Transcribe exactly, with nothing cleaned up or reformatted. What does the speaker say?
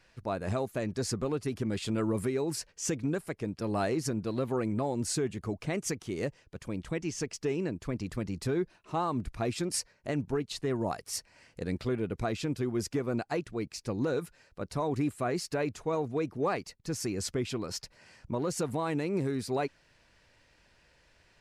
by the Health and Disability Commissioner reveals significant delays in delivering non-surgical cancer care between twenty sixteen and twenty twenty-two harmed patients and breached their rights. It included a patient who was given eight weeks to live but told he faced a twelve-week wait to see a specialist. Melissa Vining, who's late